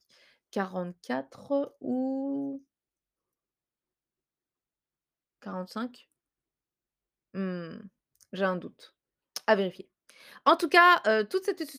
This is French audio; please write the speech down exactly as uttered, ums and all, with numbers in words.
quarante-quatre ou quarante-cinq? Mmh, j'ai un doute, à vérifier. En tout cas, heu, toute cette